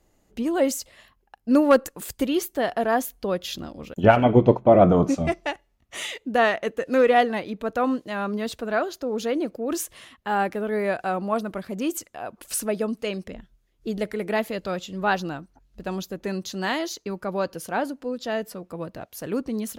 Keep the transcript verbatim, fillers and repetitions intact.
Пилась, ну вот в триста раз точно уже. Я могу только порадоваться. Да, это, ну, реально, и потом э, мне очень понравилось, что у Жени курс, э, который э, можно проходить э, в своем темпе, и для каллиграфии это очень важно, потому что ты начинаешь, и у кого-то сразу получается, у кого-то абсолютно не сразу